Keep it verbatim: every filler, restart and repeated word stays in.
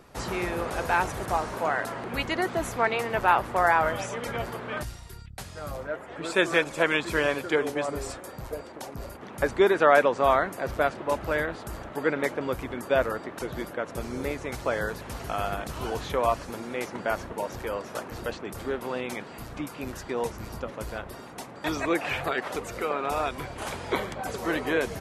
To a basketball court. We did it this morning in about four hours. Who says the entertainment industry ain't a dirty business? As good as our idols are as basketball players, we're going to make them look even better because we've got some amazing players uh, who will show off some amazing basketball skills, like especially dribbling and deking skills and stuff like that. Just looking like, what's going on? It's pretty good.